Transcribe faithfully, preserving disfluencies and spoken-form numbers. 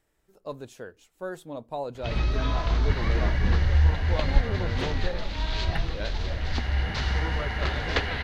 of the church. First, I want to apologize for being a little late. Well, I'm a little, okay. Yeah.